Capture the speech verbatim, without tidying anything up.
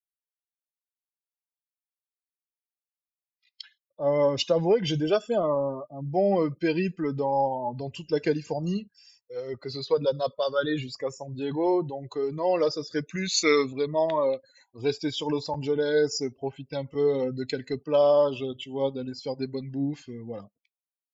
Euh, je t'avouerai que j'ai déjà fait un, un bon euh, périple dans, dans toute la Californie, euh, que ce soit de la Napa Valley jusqu'à San Diego. Donc euh, non, là, ça serait plus euh, vraiment euh, rester sur Los Angeles, euh, profiter un peu euh, de quelques plages, tu vois, d'aller se faire des bonnes bouffes, euh, voilà.